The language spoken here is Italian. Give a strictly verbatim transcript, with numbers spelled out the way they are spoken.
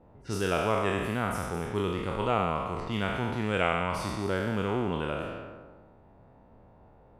della Guardia di Finanza come quello di Capodanno a Cortina continueranno, assicura il numero uno della